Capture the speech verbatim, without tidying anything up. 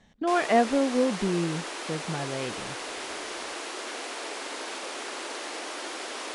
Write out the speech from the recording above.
nor ever will be, says my lady.